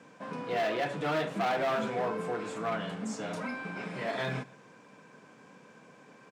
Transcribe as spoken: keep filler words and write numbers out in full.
Yeah, you have to donate five dollars or more before this run ends, so... Yeah, and...